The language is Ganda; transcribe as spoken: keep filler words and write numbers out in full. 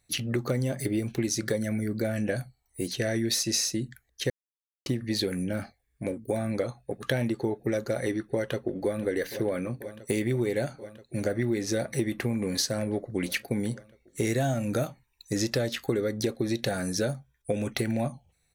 Kiddukanya ebyempuliziganya mu Uganda ekya U C C kya T V zonna mu ggwanga okutandika okulaga ebikwata ku ggwanga lyaffe wano ebiwera nga biweza ebitundu nsanvu ku buli kikumi era nga ezitaakikole bajja kuzitanza omutemwa